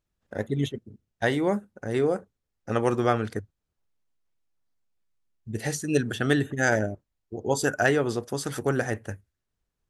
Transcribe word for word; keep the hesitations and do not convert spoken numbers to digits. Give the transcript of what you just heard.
اكيد مش. ايوه ايوه، انا برضو بعمل كده. بتحس ان البشاميل اللي فيها واصل، ايوه بالظبط، واصل في كل حته.